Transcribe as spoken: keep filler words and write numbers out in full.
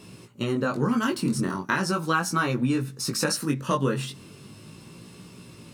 And uh, we're on iTunes now. As of last night, we have successfully published